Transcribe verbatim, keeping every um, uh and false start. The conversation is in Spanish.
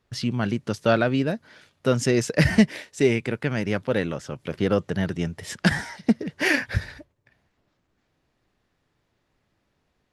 así malitos toda la vida. Entonces, sí, creo que me iría por el oso. Prefiero tener dientes.